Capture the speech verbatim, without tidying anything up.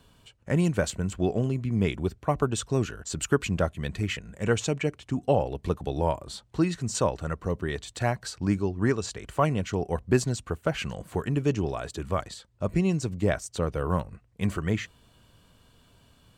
Any investments will only be made with proper disclosure, subscription documentation, and are subject to all applicable laws. Please consult an appropriate tax, legal, real estate, financial, or business professional for individualized advice. Opinions of guests are their own. Information